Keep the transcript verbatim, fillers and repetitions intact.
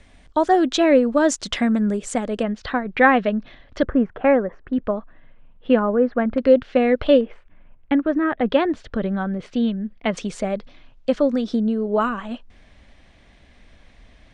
Although Jerry was determinedly set against hard driving to please careless people, he always went a good fair pace, and was not against putting on the steam, as he said, if only he knew why.